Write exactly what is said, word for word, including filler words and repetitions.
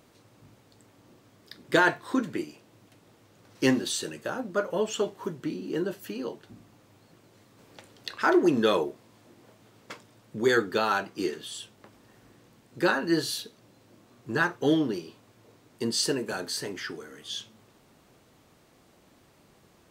God could be in the synagogue, but also could be in the field. How do we know where God is? God is not only in synagogue sanctuaries.